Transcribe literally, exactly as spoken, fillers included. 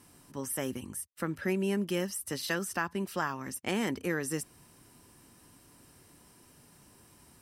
savings, from premium gifts to show-stopping flowers and irresistible